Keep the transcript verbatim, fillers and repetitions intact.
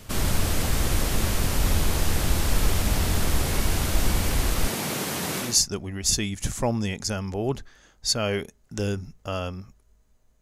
that we received from the exam board. So the um,